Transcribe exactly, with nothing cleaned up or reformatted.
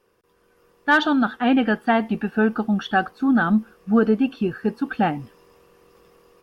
Da schon nach einiger Zeit die Bevölkerung stark zunahm, wurde die Kirche zu klein.